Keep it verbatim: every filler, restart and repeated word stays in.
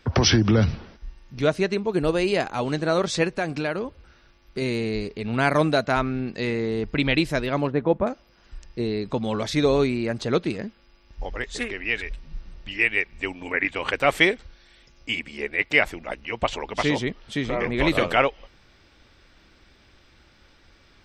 Posible. Yo hacía tiempo que no veía a un entrenador ser tan claro eh, en una ronda tan eh, primeriza, digamos, de Copa, eh, como lo ha sido hoy Ancelotti, ¿eh? Hombre, sí. Es que viene, viene de un numerito en Getafe y viene que hace un año pasó lo que pasó. Sí, sí, sí, sí claro, Miguelito. Claro.